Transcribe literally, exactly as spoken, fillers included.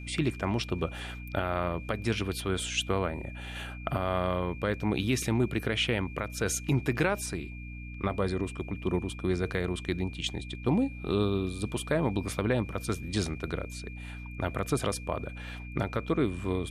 усилий к тому, чтобы поддерживать свое существование. Поэтому если мы прекращаем процесс интеграции на базе русской культуры, русского языка и русской идентичности, то мы э, запускаем и благословляем процесс дезинтеграции, процесс распада, который в